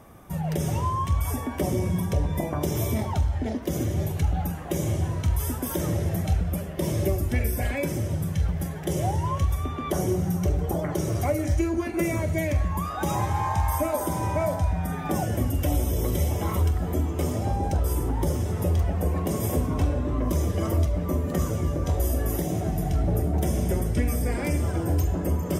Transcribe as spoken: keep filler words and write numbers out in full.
Don't criticize. Are you still with me out there? Go, go. Don't criticize.